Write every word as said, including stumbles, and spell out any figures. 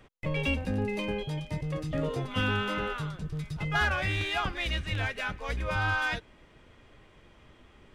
Juma, aparo hiyo mimi zila jako jua.